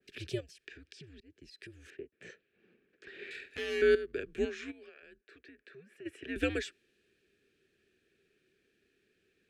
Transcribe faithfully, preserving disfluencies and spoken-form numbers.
expliquer un petit peu qui vous êtes et ce que vous faites. Euh, bah, bonjour à toutes et tous, c'est Sylvain, moi je